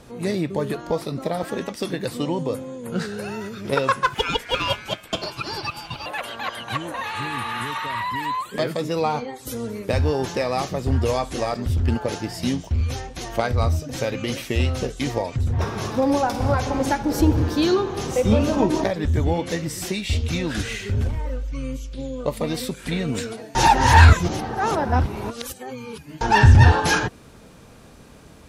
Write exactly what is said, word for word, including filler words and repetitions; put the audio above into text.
E aí, pode, posso entrar? Eu falei, tá pensando o que é suruba? É... Vai fazer lá. Pega o T lá, faz um drop lá no Supino quarenta e cinco. Faz lá a série bem feita e volta. Vamos lá, vamos lá. Começar com cinco quilos. cinco? Cara, ele pegou até de seis quilos. Pra fazer supino. Ah, dá.